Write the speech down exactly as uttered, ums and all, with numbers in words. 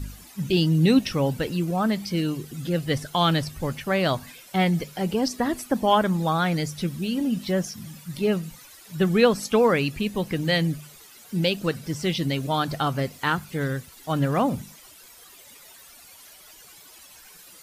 being neutral, but you wanted to give this honest portrayal. And I guess that's the bottom line, is to really just give the real story. People can then make what decision they want of it after on their own.